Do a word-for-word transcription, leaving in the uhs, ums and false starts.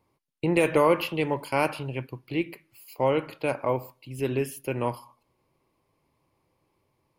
In der Deutschen Demokratischen Republik folgte auf diese Liste noch